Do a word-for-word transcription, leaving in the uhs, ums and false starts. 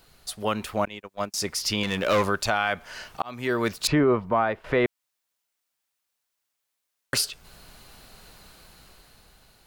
It's one twenty to one sixteen in overtime. I'm here with two of my favorite. First,